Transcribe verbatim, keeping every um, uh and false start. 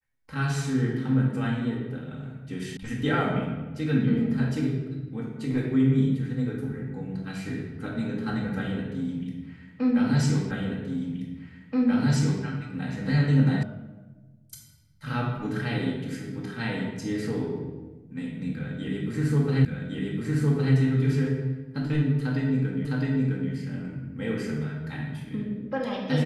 她是她们专业的就是就是第二名。这个女她这个我这个闺蜜就是那个主人公，她是专那个她那个专业的第一名，然后她喜欢专业的第一名，然后她喜欢上那个男生，但是那个男他不太就是不太接受那那个也也不是说不太也也不是说不太接受，就是他对他对那个女他对那个女生没有什么感觉。嗯，不来电。